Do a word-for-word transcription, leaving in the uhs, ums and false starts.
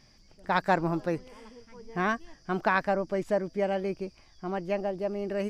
का करबो हम पैसा हाँ हम का करो पैसा रुपया ला लेके हमार जंगल जमीन रही